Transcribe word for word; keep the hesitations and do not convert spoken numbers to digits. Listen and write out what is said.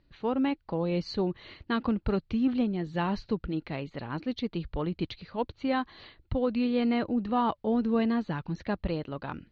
Forme koje su, nakon protivljenja zastupnika iz različitih političkih opcija, podijeljene u dva odvojena zakonska prijedloga.